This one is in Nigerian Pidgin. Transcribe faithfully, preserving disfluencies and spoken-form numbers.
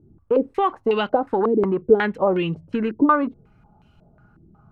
A fox dey waka for where dem dey plant orange till e come reach